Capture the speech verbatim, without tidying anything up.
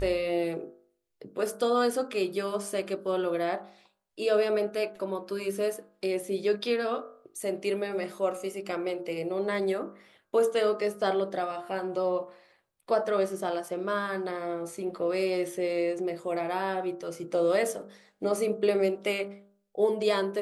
este, pues todo eso que yo sé que puedo lograr. Y obviamente, como tú dices, eh, si yo quiero sentirme mejor físicamente en un año, pues tengo que estarlo trabajando cuatro veces a la semana, cinco veces, mejorar hábitos y todo eso. No simplemente un día antes